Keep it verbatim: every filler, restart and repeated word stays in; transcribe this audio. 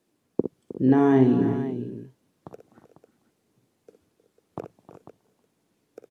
nine